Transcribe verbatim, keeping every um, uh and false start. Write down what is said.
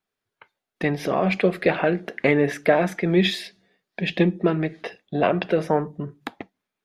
Den Sauerstoffgehalt eines Gasgemischs bestimmt man mit Lambda-Sonden.